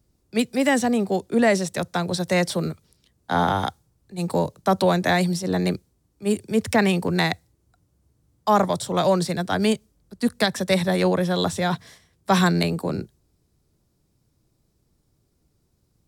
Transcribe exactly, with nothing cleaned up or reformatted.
mit, miten sä niin kuin yleisesti ottaen, kun sä teet sun ää, niin kuin tatuointeja ihmisille, niin mitkä niin kuin ne arvot sulle on siinä? Tai mi, tykkääkö sä tehdä juuri sellaisia vähän niin kuin